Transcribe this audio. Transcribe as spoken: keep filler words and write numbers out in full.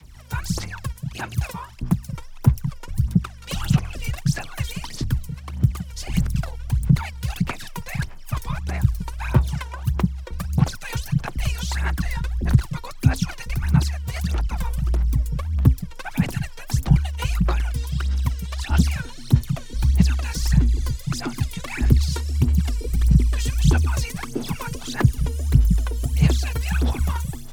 Tanssia jantavaa. Milloin sulla oli viimeksi sellainen fiilis? Se hetki, kun kaikki oli kevyttä ja vapaata ja vähän hullua. Kun sä tajusit, että ei oo sääntöjä, jotka pakottais sua tekemään asiat tietyllä tavalla. Mä väitän, että se tunne ei oo kadonnut. Se on siellä. Ja se on tässä. Se on nyt jo käynnissä. Kysymys on vaan siitä, huomaatko sen? Ja jos sä et vielä huomaa,